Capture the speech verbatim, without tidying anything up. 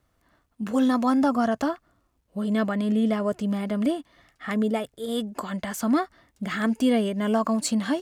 बोल्न बन्द गर त, होइन भने लीलावती म्याडमले हामीलाई एक घन्टासम्म घामतिर हेर्न लगाउँछिन् है।